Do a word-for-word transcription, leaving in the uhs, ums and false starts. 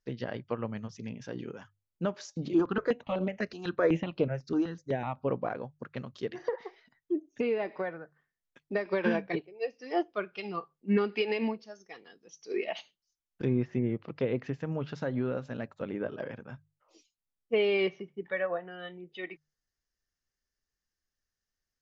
pues ya ahí por lo menos tienen esa ayuda. No, pues yo creo que actualmente aquí en el país el que no estudia es ya por vago, porque no quiere. Sí, de acuerdo. De acuerdo, acá el que no estudias porque no, no tiene muchas ganas de estudiar. Sí, sí, porque existen muchas ayudas en la actualidad, la verdad. Sí, sí, sí, pero bueno, Dani, yo ahorita